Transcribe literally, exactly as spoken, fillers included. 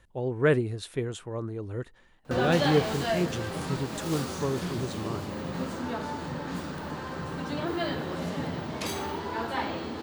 Already his fears were on the alert, and the idea of contagion flitted to and fro through his mind.